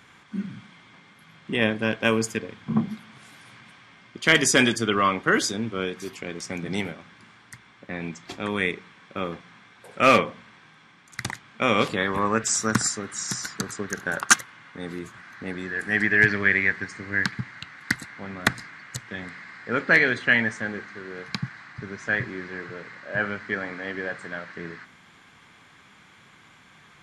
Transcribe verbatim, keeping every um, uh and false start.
Yeah, that, that was today. It tried to send it to the wrong person, but it did try to send an email. And, oh wait, oh, oh, oh, okay, well let's, let's, let's, let's look at that. Maybe, maybe there, maybe there is a way to get this to work. One last thing. It looked like it was trying to send it to the, to the site user, but I have a feeling maybe that's an outdated